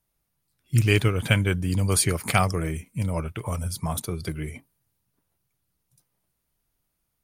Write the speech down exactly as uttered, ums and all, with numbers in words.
He later attended the University of Calgary in order to earn his master's degree.